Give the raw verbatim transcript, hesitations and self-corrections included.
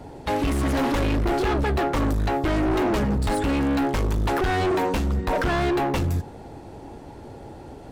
Pieces away, we jump at the ball when we want to scream. Climb, climb.